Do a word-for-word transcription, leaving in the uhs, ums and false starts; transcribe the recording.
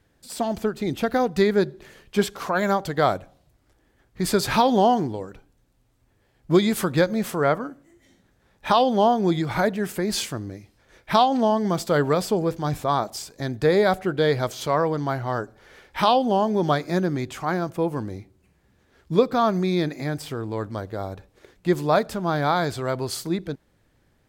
Psalm thirteen, check out David just crying out to God. He says, how long, Lord? Will you forget me forever? How long will you hide your face from me? How long must I wrestle with my thoughts and day after day have sorrow in my heart? How long will my enemy triumph over me? Look on me and answer, Lord my God. Give light to my eyes, or I will sleep in